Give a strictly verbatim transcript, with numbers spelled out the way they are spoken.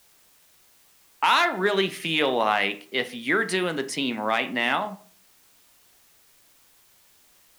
I really feel like if you're doing the team right now,